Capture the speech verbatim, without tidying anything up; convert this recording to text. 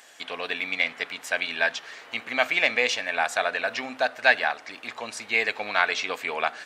titolo dell'imminente Pizza Village. In prima fila invece nella sala della Giunta, tra gli altri, il consigliere comunale Ciro Fiola.